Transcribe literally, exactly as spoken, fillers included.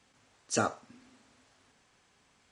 十